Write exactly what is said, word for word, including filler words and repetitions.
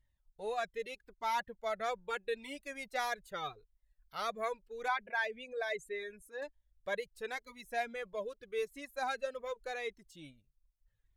ओ अतिरिक्त पाठ पढ़ब बड्ड नीक विचार छल! आब हम पूरा ड्राइविंग लाइसेंस परीक्षणक विषयमे बहुत बेसी सहज अनुभव करैत छी।